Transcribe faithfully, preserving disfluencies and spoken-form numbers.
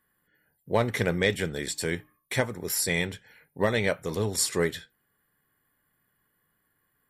One can imagine these two, covered with sand, running up the little street.